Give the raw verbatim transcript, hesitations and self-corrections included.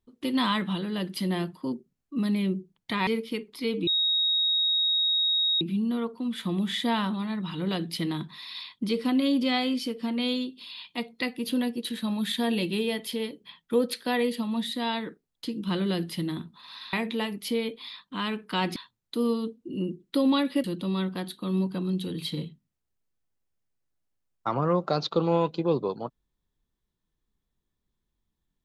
করতে না আর ভালো লাগছে না খুব। মানে টায়ারের ক্ষেত্রে বি- বিভিন্ন রকম সমস্যা, আমার আর ভালো লাগছে না। যেখানেই যাই সেখানেই একটা কিছু না কিছু সমস্যা লেগেই আছে। রোজকার এই সমস্যা আর ঠিক ভালো লাগছে না, টায়ার্ড লাগছে আর কাজ। তো উম, তোমার ক্ষেত্রে তোমার কাজকর্ম কেমন চলছে? আমারও কাজকর্ম কি বলবো